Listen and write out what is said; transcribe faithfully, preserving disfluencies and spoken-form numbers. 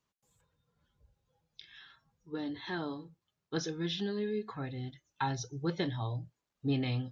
When "Hill" was originally recorded as "Within Hull", meaning